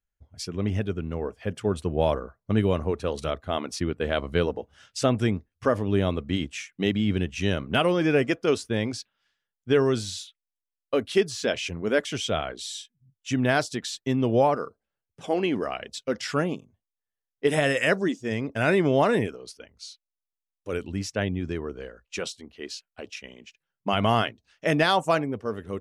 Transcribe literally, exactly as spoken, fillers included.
I said, let me head to the north, head towards the water. Let me go on hotels dot com and see what they have available. Something preferably on the beach, maybe even a gym. Not only did I get those things, there was a kids session with exercise, gymnastics in the water, pony rides, a train. It had everything, and I didn't even want any of those things. But at least I knew they were there, just in case I changed my mind. And now finding the perfect hotel